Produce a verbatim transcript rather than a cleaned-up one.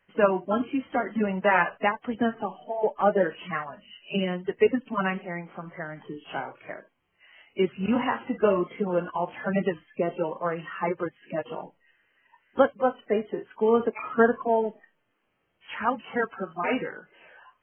So once you start doing that, that presents a whole other challenge. And the biggest one I'm hearing from parents is childcare. If you have to go to an alternative schedule or a hybrid schedule, let, let's face it, school is a critical childcare provider.